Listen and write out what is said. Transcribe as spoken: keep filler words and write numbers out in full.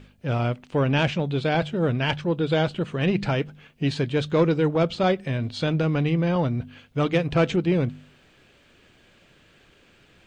Uh, for a national disaster or a natural disaster for any type, he said just go to their website and send them an email and they'll get in touch with you. And